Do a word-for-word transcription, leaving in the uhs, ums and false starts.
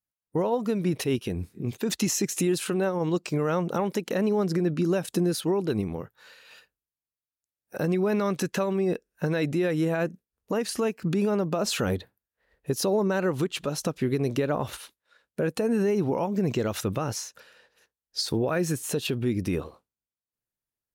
We're all going to be taken. In fifty, sixty years from now, I'm looking around. I don't think anyone's going to be left in this world anymore. And he went on to tell me an idea he had. Life's like being on a bus ride. It's all a matter of which bus stop you're going to get off. But at the end of the day, we're all going to get off the bus. So why is it such a big deal?